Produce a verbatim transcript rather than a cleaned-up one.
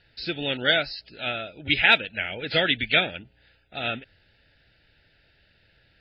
civil unrest, uh, we have it now. It's already begun. Um,